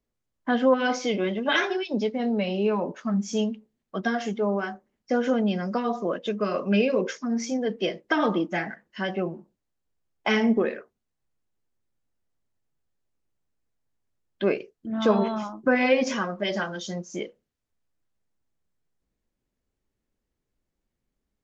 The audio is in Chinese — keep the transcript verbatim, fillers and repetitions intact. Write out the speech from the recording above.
他说系主任就说啊，因为你这篇没有创新，我当时就问教授，你能告诉我这个没有创新的点到底在哪儿？他就 angry 了，对，就哦，非常非常的生气。